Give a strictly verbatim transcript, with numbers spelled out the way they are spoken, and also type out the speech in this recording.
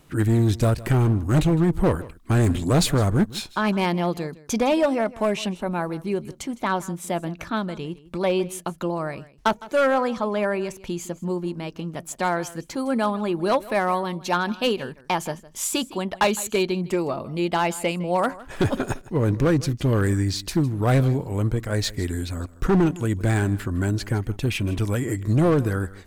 Reviews dot com Rental Report. My name's Les Roberts. I'm Ann Elder. Today you'll hear a portion from our review of the two thousand seven comedy Blades of Glory, a thoroughly hilarious piece of movie making that stars the two and only Will Ferrell and Jon Heder as a sequined ice skating duo. Need I say more? Well, in Blades of Glory, these two rival Olympic ice skaters are permanently banned from men's competition until they ignore their